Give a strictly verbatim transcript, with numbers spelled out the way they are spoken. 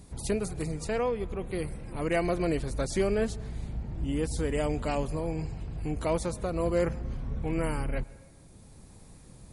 Siéndote sincero, yo creo que habría más manifestaciones y eso sería un caos, ¿no? Un, un caos hasta no ver una reacción.